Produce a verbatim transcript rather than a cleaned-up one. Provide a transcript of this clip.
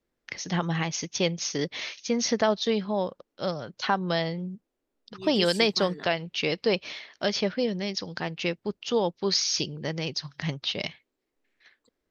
可是他们还是坚持，坚持到最后，呃，他们会你也就有那种习惯了。感觉，对，而且会有那种感觉不做不行的那种感觉。